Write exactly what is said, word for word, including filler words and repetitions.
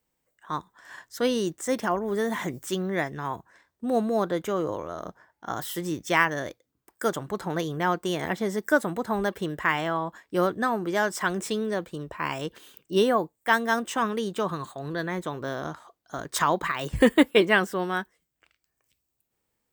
好，所以这条路真的很惊人哦，默默的就有了呃十几家的各种不同的饮料店，而且是各种不同的品牌哦，有那种比较常青的品牌，也有刚刚创立就很红的那种的呃潮牌，可以这样说吗？